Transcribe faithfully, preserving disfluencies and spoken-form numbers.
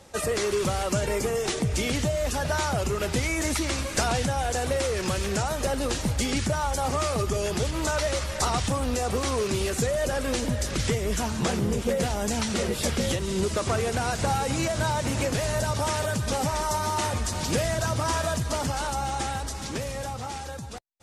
ಸೇರುವವರೆಗೆ ಈ ದೇಹದ ಋಣ ತೀರಿಸಿ ತಾಯ್ನಾಡಲೇ ಮಣ್ಣಾಗಲು ಈ ಪ್ರಾಣ ಹೋಗೋ ಮುನ್ನವೇ ಆ ಪುಣ್ಯ ಭೂಮಿಯ ಸೇರಲು ದೇಹ ಮಣ್ಣಿಗೆ ಪ್ರಾಣ ಎನ್ನುತ್ತ ಪಯಣ ತಾಯಿಯ ನಾಡಿಗೆ ಮೇರ ಭಾರತ್ ಮಹಾನ್ ಮೇರ ಭಾರತ್ ಮಹಾನ್.